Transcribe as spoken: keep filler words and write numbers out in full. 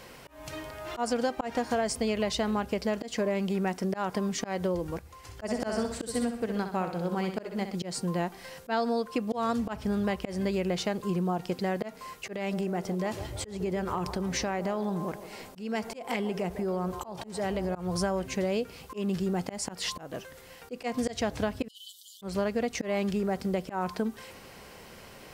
Hazırda paytaxt ərazisində yerləşən marketlərdə çörəyin qiymətində artım müşahidə olunmur. Qəzet Azın xüsusi müxbirinin apardığı monitorinq nəticəsində məlum olub ki, bu an Bakının mərkəzində yerləşən iri marketlərdə çörəyin qiymətində sözügedən artım müşahidə olunmur. Qiyməti əlli qəpik olan altı yüz əlli qramlıq zavod çörəyi eyni qiymətə satışdadır. Diqqətinizə çatdıraq ki, proqnozlara görə çörəyin qiymətindəki artım